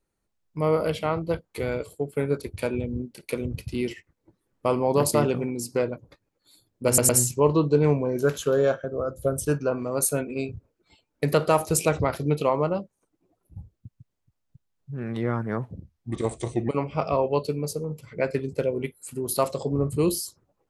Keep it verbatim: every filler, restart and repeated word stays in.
ما بقاش عندك آه، خوف ان انت تتكلم تتكلم كتير، فالموضوع اكيد سهل اه. بالنسبة لك. بس امم. برضو الدنيا مميزات شوية حلوة ادفانسد، لما مثلا ايه، انت بتعرف تسلك مع خدمة العملاء، يعني اه. بتعرف تاخد منهم حق او باطل مثلا في حاجات اللي انت لو ليك فلوس تعرف تاخد منهم فلوس.